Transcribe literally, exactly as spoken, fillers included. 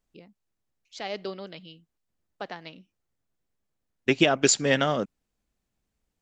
है, शायद दोनों नहीं, पता नहीं। देखिए आप इसमें है ना